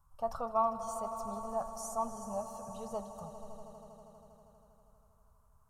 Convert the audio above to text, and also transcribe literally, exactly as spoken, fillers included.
quatre-vingt-dix-sept mille cent dix-neuf vieux habitants.